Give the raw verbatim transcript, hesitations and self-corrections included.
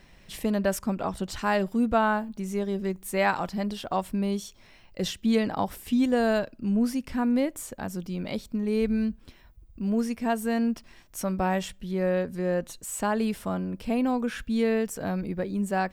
Ich finde, das kommt auch total rüber. Die Serie wirkt sehr authentisch auf mich. Es spielen auch viele Musiker mit, also die im echten Leben Musiker sind. Zum Beispiel wird Sully von Kano gespielt. Ähm, über ihn sagt